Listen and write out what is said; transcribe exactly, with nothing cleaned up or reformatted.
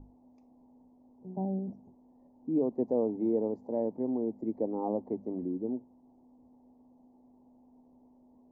Да. И от этого веера выстраиваю прямые три канала к этим людям.